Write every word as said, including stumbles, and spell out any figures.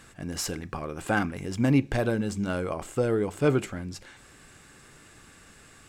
and they're certainly part of the family. As many pet owners know, our furry or feathered friends